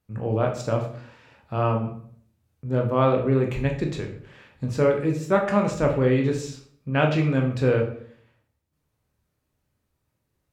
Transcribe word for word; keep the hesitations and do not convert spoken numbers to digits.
and all that stuff um, that Violet really connected to. And so it's that kind of stuff where you're just nudging them to